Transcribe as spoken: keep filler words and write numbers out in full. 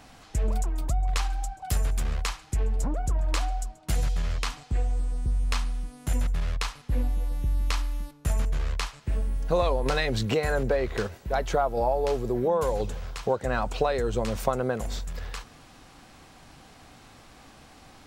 Hello, my name's Gannon Baker. I travel all over the world working out players on their fundamentals.